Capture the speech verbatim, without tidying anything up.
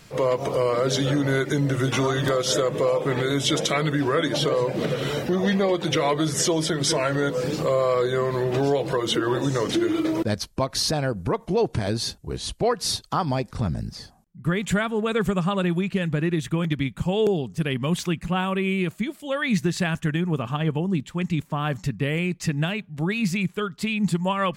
Up uh, as a unit, individually, you got to step up, and it's just time to be ready. So we, we know what the job is. It's still the same assignment. Uh, you know, and we're all pros here. We, we know what to do. That's Bucs center Brooke Lopez with sports. I'm Mike Clemens. Great travel weather for the holiday weekend, but it is going to be cold today. Mostly cloudy. A few flurries this afternoon with a high of only twenty-five today. Tonight, breezy thirteen tomorrow.